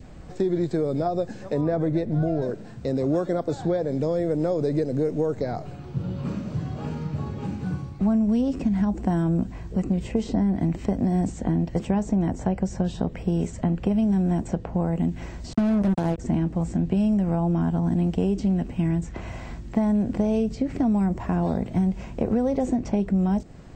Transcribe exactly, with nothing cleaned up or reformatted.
activity to another and never getting bored. And they're working up a sweat and don't even know they're getting a good workout. When we can help them with nutrition and fitness and addressing that psychosocial piece and giving them that support and showing them by examples and being the role model and engaging the parents, then they do feel more empowered. And it really doesn't take much